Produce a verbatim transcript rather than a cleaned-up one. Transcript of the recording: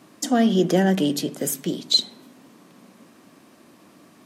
That's why he delegated the speech.